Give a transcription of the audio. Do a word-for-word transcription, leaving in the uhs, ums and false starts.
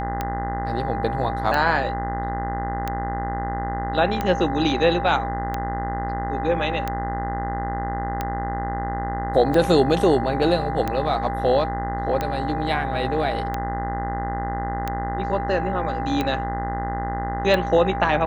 อันนี้ผมเป็นห่วงครับได้แล้วนี่เธอสูบบุหรี่ด้วยหรือเปล่าสูบด้วยไหมเนี่ยผมจะสูบไม่สูบมันก็เรื่องของผมหรือเปล่าครับโค้ชโค้ชทำไมยุ่งยากอะไรด้วยนี่โค้ชเตือนที่ความหวังดีนะเพื่อนโค้ชนี่ตาย